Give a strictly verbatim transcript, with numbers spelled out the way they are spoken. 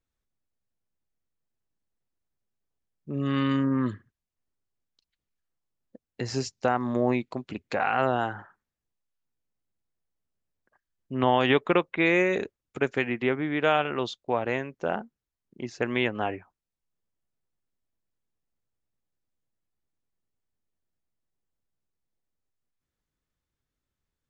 Mm, esa está muy complicada. No, yo creo que preferiría vivir a los cuarenta y ser millonario.